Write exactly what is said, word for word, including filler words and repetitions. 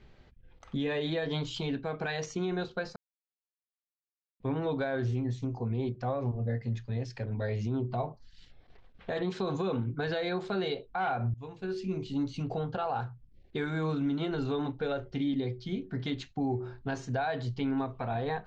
E aí a gente tinha ido pra praia assim e meus pais falaram, vamos num lugarzinho assim comer e tal, um lugar que a gente conhece, que era um barzinho e tal. Aí a gente falou, vamos. Mas aí eu falei, ah, vamos fazer o seguinte, a gente se encontra lá. Eu e os meninos vamos pela trilha aqui, porque, tipo, na cidade tem uma praia